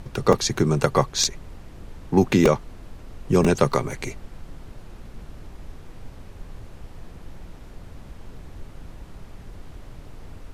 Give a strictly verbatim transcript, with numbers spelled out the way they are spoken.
kaksikymmentäkaksi. Lukija Jone Takamäki.